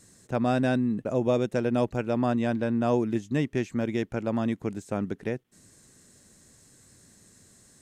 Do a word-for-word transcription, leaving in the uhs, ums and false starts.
تەمانەن ئەو بابەتە لە ناو پەرلەمانیان لە ناو لجنەی پێشمەرگەی پەرلەمانی کوردستان بکرێت؟